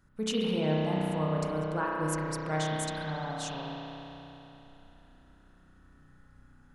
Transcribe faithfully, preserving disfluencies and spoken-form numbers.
Richard Hare bent forward till his black whiskers brushed Mister Carlyle's shoulder.